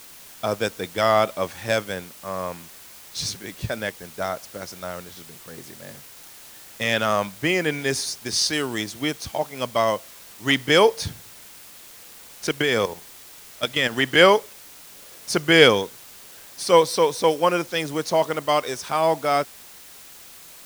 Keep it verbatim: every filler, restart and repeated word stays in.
uh, that the God of heaven, um, just been connecting dots, Pastor Nyron, this has been crazy, man. And um, being in this, this series, we're talking about rebuilt to build. Again, rebuilt to build. So, so, so one of the things we're talking about is how God